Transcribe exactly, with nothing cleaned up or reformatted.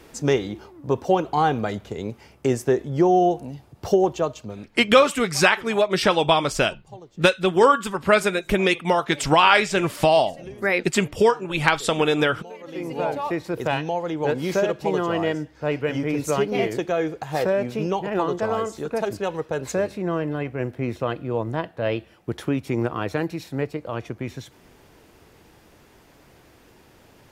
It's me. The point I'm making is that your poor judgment... It goes to exactly what Michelle Obama said, that the words of a president can make markets rise and fall. Right. It's important we have someone in there... It's, it's morally wrong. You should apologise. Labour M Ps you continue like you, to go ahead. thirty, You've not apologised. You're totally unrepentant. thirty-nine Labour M Ps like you on that day were tweeting that I was anti-Semitic, I should be suspended.